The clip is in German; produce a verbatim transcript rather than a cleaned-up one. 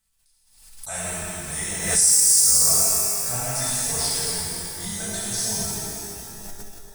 Ein W S kann man sich vorstellen wie ein Telefonbuch.